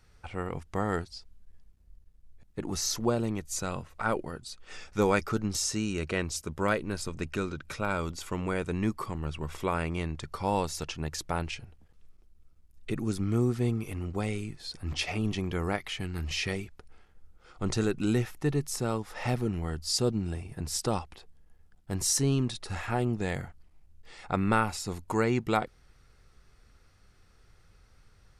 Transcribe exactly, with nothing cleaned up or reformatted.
of birds. It was swelling itself outwards, though I couldn't see against the brightness of the gilded clouds from where the newcomers were flying in to cause such an expansion. It was moving in waves and changing direction and shape, until it lifted itself heavenward suddenly and stopped, and seemed to hang there, a mass of grey-black